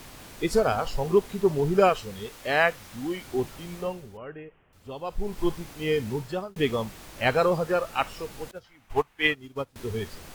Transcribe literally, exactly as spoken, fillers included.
এছাড়া সংরক্ষিত মহিলা আসনে এক, দুই ও তিন নং ওয়ার্ডে জবা ফুল প্রতীক নিয়ে নূরজাহান বেগম এগারো হাজার আটশো পঁচাশি ভোট পেয়ে নির্বাচিত হয়েছে।